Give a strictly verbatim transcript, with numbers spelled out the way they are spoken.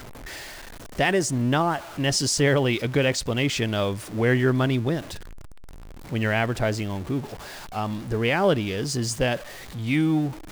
That is not necessarily a good explanation of where your money went when you're advertising on Google. Um, the reality is, is that you